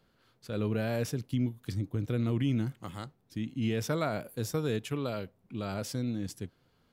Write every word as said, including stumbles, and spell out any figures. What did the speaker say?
O sea, la urea es el químico que se encuentra en la orina. Ajá. Sí, y esa, la, esa de hecho, la, la hacen este,